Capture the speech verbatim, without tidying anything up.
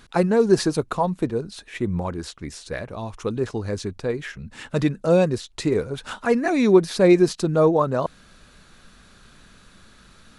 "I know this is a confidence," she modestly said, after a little hesitation, and in earnest tears. "I know you would say this to no one else."